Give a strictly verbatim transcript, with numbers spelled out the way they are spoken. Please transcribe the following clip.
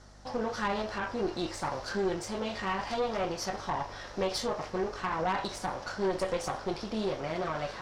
คุณลูกค้ายังพักอยู่อีกสองคืนใช่ไหมคะถ้ายังไงดิฉันขอ make sure กับคุณลูกค้าว่าอีกสองคืนจะเป็นสองคืนที่ดีอย่างแน่นอนเลยค่ะ